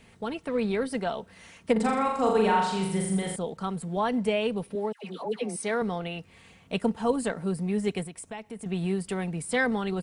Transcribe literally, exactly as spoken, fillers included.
twenty-three years ago. Kentaro Kobayashi's dismissal comes one day before the opening ceremony. A composer whose music is expected to be used during the ceremony was